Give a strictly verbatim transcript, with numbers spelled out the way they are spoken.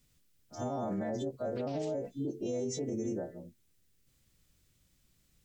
हाँ, मैं जो कर रहा हूँ एक्चुअली एआई से डिग्री कर रहा हूँ।